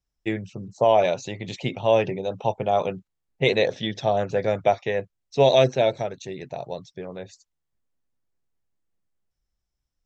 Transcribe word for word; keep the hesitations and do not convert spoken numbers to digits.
immune from fire, so you can just keep hiding and then popping out and hitting it a few times, then going back in. So I- I'd say I kind of cheated that one, to be honest.